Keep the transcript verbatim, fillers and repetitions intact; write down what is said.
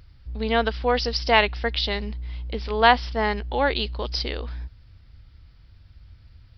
we know the force of static friction is less than or equal to